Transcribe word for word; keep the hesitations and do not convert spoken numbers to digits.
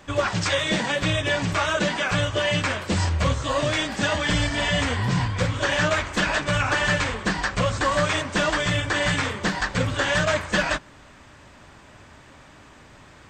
وحشي هنين مفارق عضينا اخوي انت ويميني بغيرك تعب عيني اخوي انت ويميني بغيرك تعب